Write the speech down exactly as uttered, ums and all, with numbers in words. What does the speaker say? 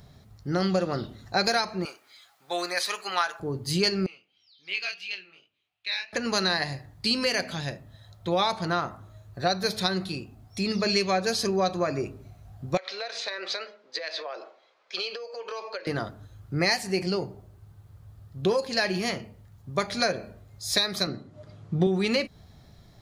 Number one, अगर आपने भुवनेश्वर कुमार को जीएल में, मेगा जीएल में कैप्टन बनाया है, टीम में रखा है, तो आप ना राजस्थान की तीन बल्लेबाज शुरुआत वाले बटलर, सैमसन, जायसवाल, इन्हीं दो को ड्रॉप कर देना। मैच देख लो, दो खिलाड़ी हैं, बटलर, सैमसन, भुवी ने